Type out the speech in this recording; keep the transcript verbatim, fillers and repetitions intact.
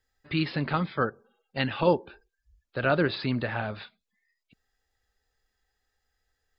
peace and comfort and hope that others seem to have.